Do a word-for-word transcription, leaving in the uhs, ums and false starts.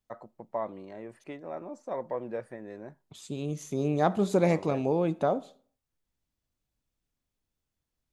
a culpa pra mim. Aí eu fiquei lá na sala pra me defender, né? Sim, sim. A professora Uma vez. reclamou e tal.